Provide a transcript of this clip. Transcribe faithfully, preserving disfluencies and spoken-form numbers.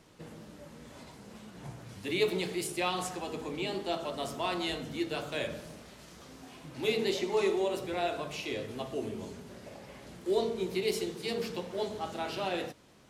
древнехристианского документа под названием Дидахе. Мы для чего его разбираем вообще, напомню вам. Он интересен тем, что он отражает